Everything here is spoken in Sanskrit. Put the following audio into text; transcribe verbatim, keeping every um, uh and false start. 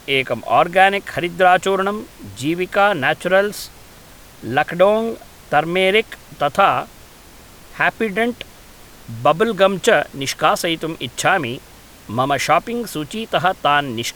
एकम् आर्गानिक् हरिद्राचूर्णम्, जीविका नाचुरल्स् लकडोङ्ग् टर्मेरिक् तथा हाप्पिडेण्ट् बब्ब्ल् गम् च निष्कासयितुम् इच्छामि, मम शाप्पिङ्ग् सूचीतः तान् निष्कासय।